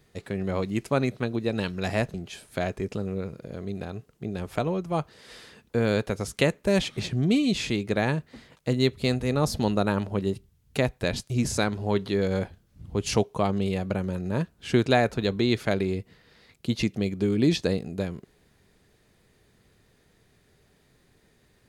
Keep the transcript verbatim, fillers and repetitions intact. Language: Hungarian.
egy könyvben, hogy itt van, itt meg ugye nem lehet, nincs feltétlenül minden, minden feloldva. Ö, tehát az kettes, és mélységre egyébként én azt mondanám, hogy egy kettes hiszem, hogy, ö, hogy sokkal mélyebbre menne. Sőt, lehet, hogy a B felé kicsit még dől is, de... de...